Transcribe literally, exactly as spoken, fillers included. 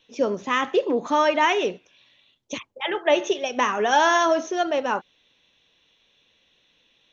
Trường Sa tít mù khơi đấy. Chả lẽ lúc đấy chị lại bảo là "Ơ, hồi xưa mày bảo"